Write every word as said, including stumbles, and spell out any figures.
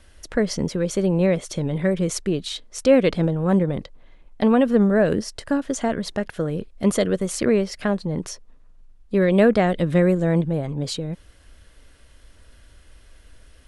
Persons who were sitting nearest him and heard his speech stared at him in wonderment, and one of them rose, took off his hat respectfully, and said with a serious countenance, "You are no doubt a very learned man, monsieur."